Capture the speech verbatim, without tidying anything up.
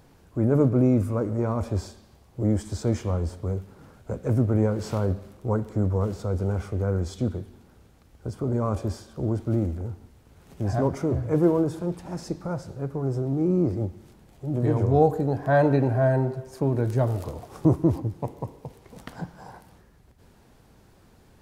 We never believed, like the artists we used to socialise with, that everybody outside White Cube or outside the National Gallery is stupid. That's what the artists always believe. You know? And it's not true. Everyone is a fantastic person. Everyone is an amazing individual. You're walking hand in hand through the jungle.